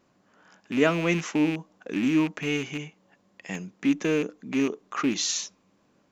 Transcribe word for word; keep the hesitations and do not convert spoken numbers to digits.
Liang Wenfu Liu Peihe and Peter Gilchrist